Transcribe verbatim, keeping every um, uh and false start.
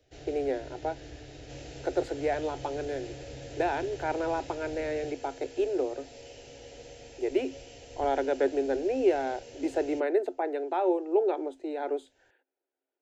ininya apa ketersediaan lapangannya gitu. Dan karena lapangannya yang dipakai indoor, jadi olahraga badminton ini ya bisa dimainin sepanjang tahun. Lu nggak mesti harus